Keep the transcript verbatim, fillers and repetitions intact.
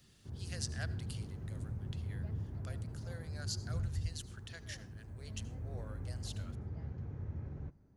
He has abdicated government here by declaring us out of his protection and waging war against us.